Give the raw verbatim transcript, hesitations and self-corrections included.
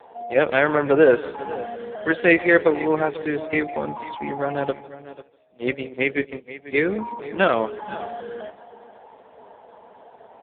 Yep, I remember this. We're safe here, but we'll have to escape once we run out of... Maybe, maybe, maybe you? No.